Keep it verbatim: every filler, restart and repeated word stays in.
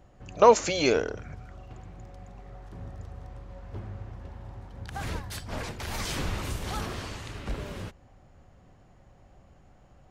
No fear.